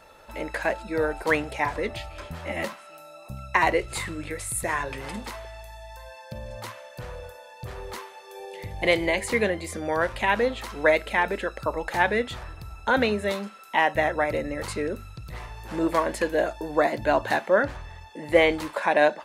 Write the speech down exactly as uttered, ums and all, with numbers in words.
and cut your green cabbage and add it to your salad. And then next you're going to do some more cabbage, red cabbage or purple cabbage. Amazing. Add that right in there too. Move on to the red bell pepper. Then you cut up